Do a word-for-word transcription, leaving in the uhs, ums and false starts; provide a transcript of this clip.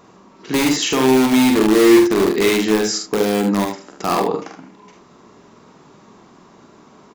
Please show me the way to Asia Square North Tower.